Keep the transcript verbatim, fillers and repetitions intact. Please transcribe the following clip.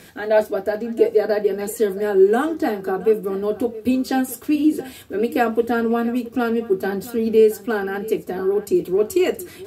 And that's what I did get the other day, and I served me a long time because Bev Brown know to pinch and squeeze. When we can put on one week plan, we put on three days plan and take and rotate, rotate.